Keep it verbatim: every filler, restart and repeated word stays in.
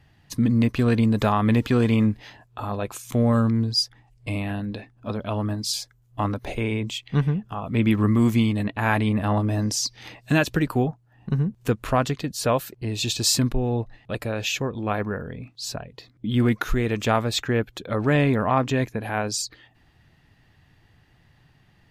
It's manipulating the D A W, manipulating uh, like forms and other elements on the page, mm-hmm. uh, maybe removing and adding elements. And that's pretty cool. Mm-hmm. The project itself is just a simple, like a short library site. You would create a JavaScript array or object that has